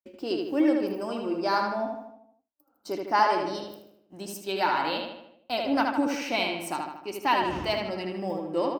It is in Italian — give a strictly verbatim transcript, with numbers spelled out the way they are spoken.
che quello che noi vogliamo cercare di, di spiegare è una coscienza che sta all'interno del mondo